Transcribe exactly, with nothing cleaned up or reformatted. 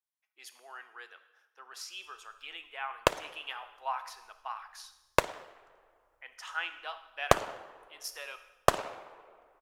is more in rhythm. The receivers are getting down and digging out blocks in the box and timed up better instead of